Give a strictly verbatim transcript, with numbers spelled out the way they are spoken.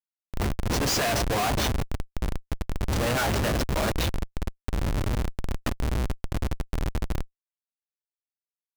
This is Sasquatch. Say hi, Sasquatch.